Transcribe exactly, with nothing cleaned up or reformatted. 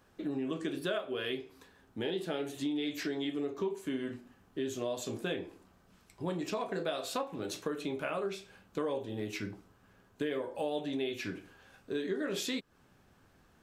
When you look at it that way, many times denaturing even a cooked food is an awesome thing. When you're talking about supplements, protein powders, they're all denatured. They are all denatured. You're going to see